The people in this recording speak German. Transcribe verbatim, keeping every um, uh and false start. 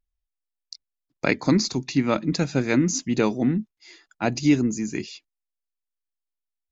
Bei konstruktiver Interferenz wiederum addieren sie sich.